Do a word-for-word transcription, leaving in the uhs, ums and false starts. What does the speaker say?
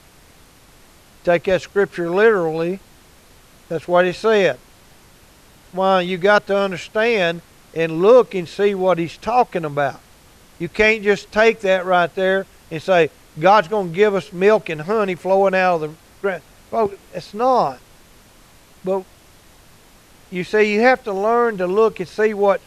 Take that scripture literally, that's what he said. Well, you got to understand and look and see what he's talking about. You can't just take that right there and say, God's going to give us milk and honey flowing out of the ground. Well, it's not. But you see, you have to learn to look and see what